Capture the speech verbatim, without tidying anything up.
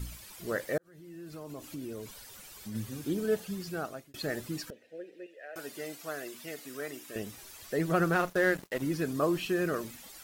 wherever he is on the field, mm-hmm. even if he's not, like you're saying, if he's completely out of the game plan and he can't do anything, they run him out there and he's in motion or